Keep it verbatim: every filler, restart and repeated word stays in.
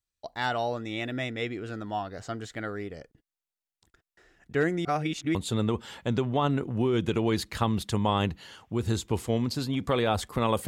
at all in the anime. Maybe it was in the manga, so I'm just going to read it. During the and the and the one word that always comes to mind with his performances, and you probably ask Cronulla